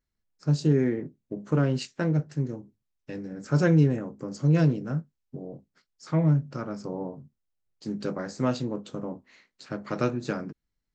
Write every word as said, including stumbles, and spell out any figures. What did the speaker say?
사실 오프라인 식당 같은 경우에는 사장님의 어떤 성향이나 뭐 상황에 따라서 진짜 말씀하신 것처럼 잘 받아주지 않는